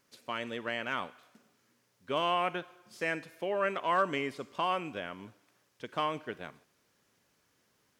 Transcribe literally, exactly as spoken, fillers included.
finally ran out. God sent foreign armies upon them to conquer them.